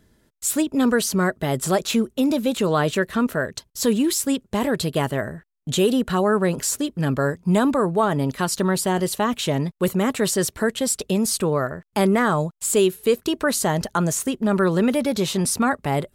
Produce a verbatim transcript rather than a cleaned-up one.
Sleep Number Smart Beds let you individualize your comfort so you sleep better together. J D Power ranks Sleep Number number one in customer satisfaction with mattresses purchased in-store. And now, save fifty percent on the Sleep Number Limited Edition Smart Bed